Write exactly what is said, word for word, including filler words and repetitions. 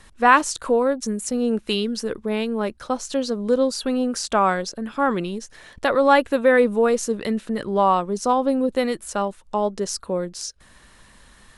Vast chords and singing themes that rang like clusters of little swinging stars, and harmonies that were like the very voice of infinite law, resolving within itself all discords.